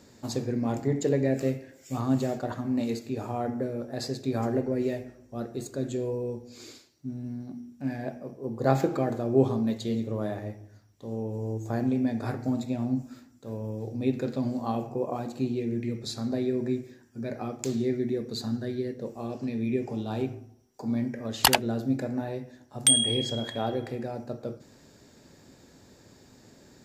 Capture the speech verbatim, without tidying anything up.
वहाँ से फिर मार्केट चले गए थे, वहाँ जाकर हमने इसकी hard S S D hard लगवाई है और इसका जो ग्राफिक कार्ड था वो हमने चेंज करवाया है। तो फाइनली मैं घर पहुँच गया हूँ। तो उम्मीद करता हूँ आपको आज की ये वीडियो पसंद आई होगी। अगर आपको ये वीडियो पसंद आई है तो आपने वीडियो को लाइक, कमेंट और शेयर लाजमी करना है। अपना ढेर सारा ख्याल रखेगा। तब तक